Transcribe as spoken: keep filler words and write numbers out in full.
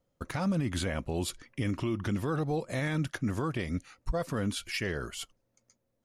Common examples include convertible and converting preference shares.